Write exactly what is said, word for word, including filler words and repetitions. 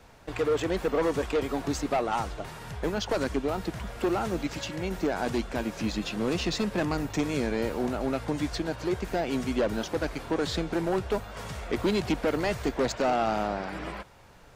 Anche velocemente proprio perché riconquisti palla alta. È una squadra che durante tutto l'anno difficilmente ha dei cali fisici, non riesce sempre a mantenere una, una condizione atletica invidiabile, una squadra che corre sempre molto e quindi ti permette questa